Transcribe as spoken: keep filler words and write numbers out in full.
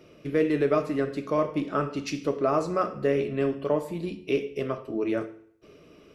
Livelli elevati di anticorpi anticitoplasma dei neutrofili e ematuria.